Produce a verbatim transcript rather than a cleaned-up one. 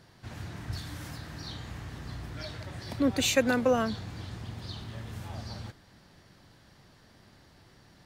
Ну, тут еще одна была.